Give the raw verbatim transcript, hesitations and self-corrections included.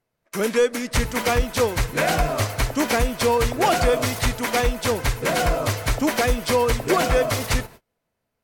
Twende bichi tukaenjoy leo, tukaenjoy wote bichi tukaenjoy leo, tukaenjoy twende bichi.